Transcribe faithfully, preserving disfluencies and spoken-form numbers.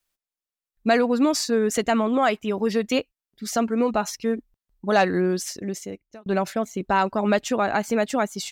Malheureusement, ce, cet amendement a été rejeté, tout simplement parce que voilà, le, le secteur de l'influence n'est pas encore mature, assez mature, assez